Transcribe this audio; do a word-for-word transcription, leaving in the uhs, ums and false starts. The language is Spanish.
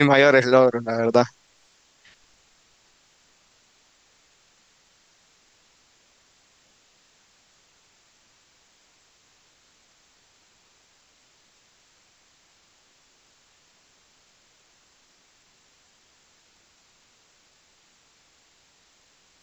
mis mayores logros, la verdad.